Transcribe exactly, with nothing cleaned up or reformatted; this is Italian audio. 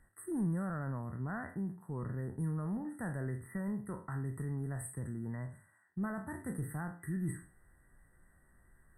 Chi ignora la norma incorre in una multa dalle cento alle tremila sterline, ma la parte che fa più discussione